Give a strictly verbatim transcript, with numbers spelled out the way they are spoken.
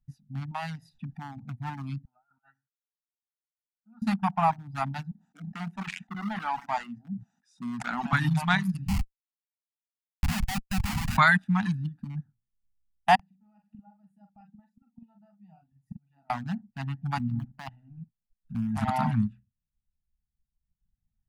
bem mais, tipo, evoluído lá, né? Não sei qual palavra usar, mas ele tem infraestrutura melhor o país, né? Sim, cara, é um país mais... a parte mais rica, né? É, eu acho que lá vai ser a parte mais tranquila da viagem, no geral, né? Que a gente não vai ter muito terreno. Exatamente.